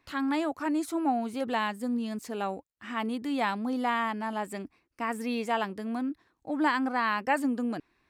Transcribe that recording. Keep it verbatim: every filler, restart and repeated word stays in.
थांनाय अखानि समाव जेब्ला जोंनि ओनसोलाव हानि दैया मैला नालाजों गाज्रि जालांदोंमोन अब्ला आं रागा जोंदोंमोन।